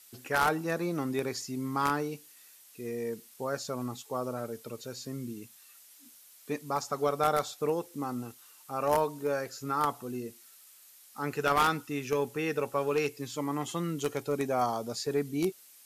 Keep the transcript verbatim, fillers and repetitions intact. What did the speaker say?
il Cagliari non diresti mai che può essere una squadra retrocessa in B. Basta guardare a Strootman, a Rog ex Napoli, anche davanti João Pedro, Pavoletti, insomma non sono giocatori da, da Serie B,